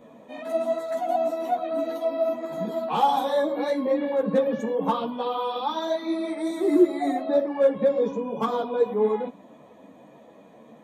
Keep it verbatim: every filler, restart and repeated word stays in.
Ay, men werde suhalay, men werde suhalay.